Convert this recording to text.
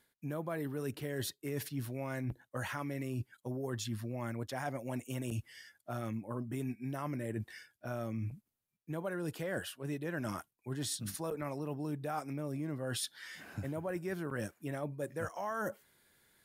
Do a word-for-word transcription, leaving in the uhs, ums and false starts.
nobody really cares if you've won or how many awards you've won, which I haven't won any um, or been nominated. Um, nobody really cares whether you did or not. We're just mm-hmm. floating on a little blue dot in the middle of the universe, and nobody gives a rip, you know. But there are